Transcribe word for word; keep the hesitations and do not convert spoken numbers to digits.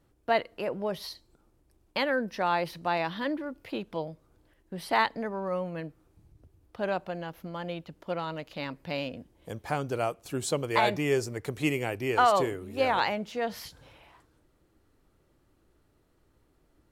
but it was energized by a hundred people who sat in a room and put up enough money to put on a campaign. And pounded out through some of the and, ideas and the competing ideas, oh, too. Yeah, yeah, and just,